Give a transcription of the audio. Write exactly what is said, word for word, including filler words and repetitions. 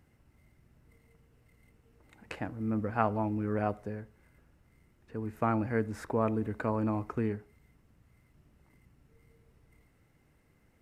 I can't remember how long we were out there, till we finally heard the squad leader calling all clear.